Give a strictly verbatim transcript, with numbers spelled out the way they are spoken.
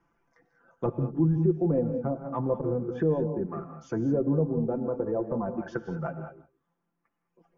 La composició comença amb la presentació del tema, seguida d'un abundant material temàtic secundari.